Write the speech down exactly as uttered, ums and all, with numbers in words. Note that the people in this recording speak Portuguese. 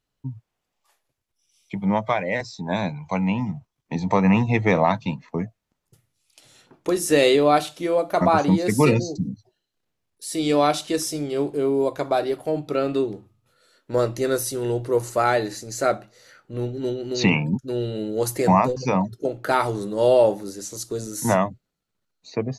Tipo, não aparece, né? Não pode nem, eles não podem nem revelar quem foi. Pois é, eu acho que eu É uma questão de acabaria segurança. sendo. Sim, eu acho que assim, eu, eu acabaria comprando, mantendo assim um low profile, assim, sabe? Num, num, num, Sim, num com ostentando razão. muito com carros novos, essas coisas assim. Não, isso é